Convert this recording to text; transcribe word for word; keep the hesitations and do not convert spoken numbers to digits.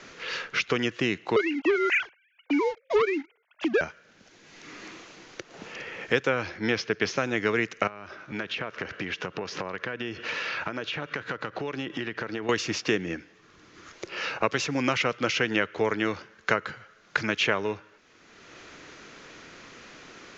что не ты, ко... Это место Писания говорит о начатках, пишет апостол Аркадий, о начатках как о корне или корневой системе. А посему наше отношение к корню, как к началу,